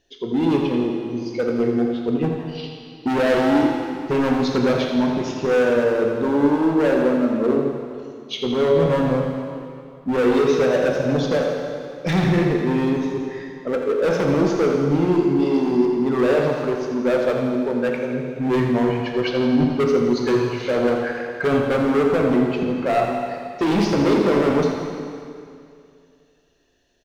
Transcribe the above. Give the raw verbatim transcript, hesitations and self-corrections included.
escolhi, tinha músicas que era meu irmão que escolhia. E aí tem uma música do Arctic Monkeys que é do I Wanna Know, acho que é do I Wanna Know. E aí essa, essa música, essa música me, me, me leva para esse lugar, sabe, me conecta muito com meu irmão, a gente gostava muito dessa música, a gente ficava cantando loucamente no carro. Tem isso também, então, uma música